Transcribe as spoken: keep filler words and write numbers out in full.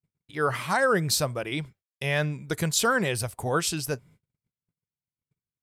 you're hiring somebody, and the concern is, of course, is that